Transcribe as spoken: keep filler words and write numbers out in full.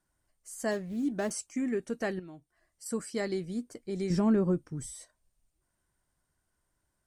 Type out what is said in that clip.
Sa vie bascule totalement, Sofia l'évite et les gens le repoussent.